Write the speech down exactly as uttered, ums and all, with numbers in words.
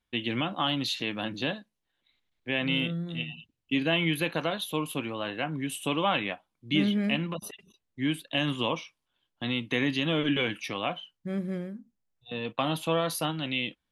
girmen aynı şey bence. Ve hani e, Hmm. birden yüze kadar soru soruyorlar İrem. Yüz soru var ya. Hı Bir hı. en basit, yüz en zor. Hani dereceni öyle ölçüyorlar. Hı hı. E, bana sorarsan hani